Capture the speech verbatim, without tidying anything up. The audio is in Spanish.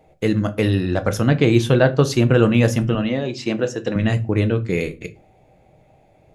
el, ma- el- la persona que hizo el acto siempre lo niega, siempre lo niega y siempre se termina descubriendo que